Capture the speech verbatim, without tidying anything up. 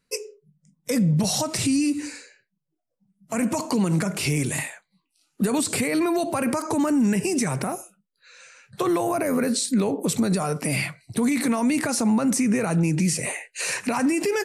एक बहुत ही परिपक्व मन का खेल है। जब उस खेल में वो परिपक्व मन नहीं जाता तो लोअर एवरेज लोग उसमें जाते हैं, क्योंकि इकोनॉमी का संबंध सीधे राजनीति से है। राजनीति में